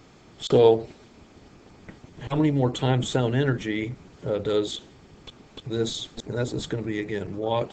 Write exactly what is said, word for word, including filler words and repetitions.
So how many more times sound energy uh, does this, and that's it's going to be again watt